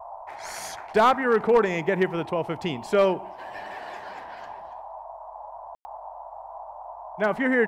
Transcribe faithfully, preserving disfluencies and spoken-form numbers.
Stop your recording and get here for the twelve fifteen. So, now if you're here